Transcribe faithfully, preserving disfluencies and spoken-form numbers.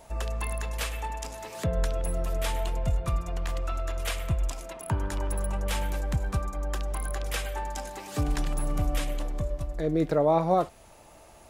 En mi trabajo